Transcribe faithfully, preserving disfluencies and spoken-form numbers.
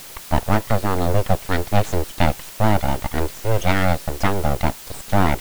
but workers on illegal plantations were exploited and huge areas of jungle got destroyed.